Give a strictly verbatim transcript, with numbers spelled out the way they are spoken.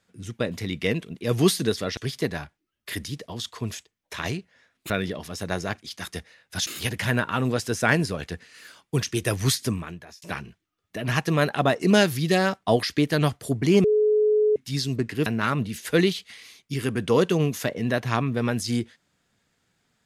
super intelligent und er wusste das war. Spricht er da Kreditauskunft Thai? Fand ich auch, was er da sagt. Ich dachte, was, ich hatte keine Ahnung, was das sein sollte. Und später wusste man das dann. Dann hatte man aber immer wieder, auch später noch Probleme mit diesen Begriffen, Namen, die völlig ihre Bedeutung verändert haben, wenn man sie